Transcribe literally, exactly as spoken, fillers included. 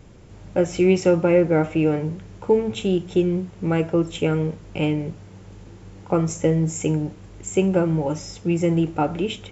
a series of biographies on Kum Chee Kin, Michael Chiang and Constance Sing- Singam was recently published.